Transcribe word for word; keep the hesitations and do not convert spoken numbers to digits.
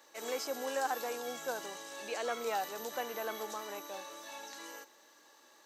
Malaysia mula hargai ungka tu di alam liar dan bukan di dalam rumah mereka.